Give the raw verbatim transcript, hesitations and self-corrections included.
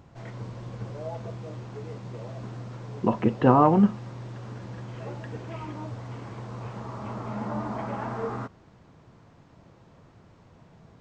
Lock it down.